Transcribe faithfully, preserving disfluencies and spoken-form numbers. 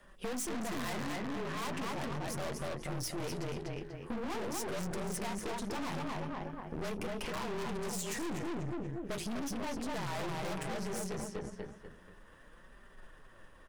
有些男who had themselves translated, who was disgusted to die. Like a coward, it was true, but he was about to die, and what was this?